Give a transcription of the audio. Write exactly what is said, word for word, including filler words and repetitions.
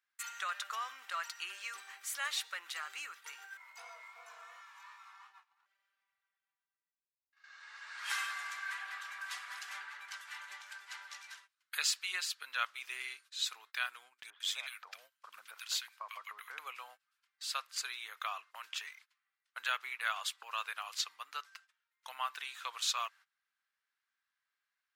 dot com dot a u slash punjabi utte। S B S Punjabi ਦੇ ਸਰੋਤਿਆਂ ਨੂੰ New Zealand ਤੋਂ ਪਰਮਿੰਦਰ ਸਿੰਘ ਪਾਪਾ ਟੋਟੇ ਵੱਲੋਂ ਸਤਿ ਸ੍ਰੀ ਅਕਾਲ ਪਹੁੰਚੇ। ਪੰਜਾਬੀ ਡਾਇਸਪੋਰਾ ਦੇ ਨਾਲ ਸੰਬੰਧਿਤ ਕੌਮਾਂਤਰੀ ਖਬਰਸਾਰ